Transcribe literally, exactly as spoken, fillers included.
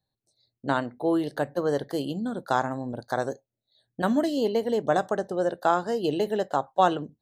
நான் கோயில் கட்டுவதற்கு இன்னொரு காரணமும் இருக்கிறது. நம்முடைய எல்லைகளை பலப்படுத்துவதற்காக எல்லைகளுக்கு அப்பாலும்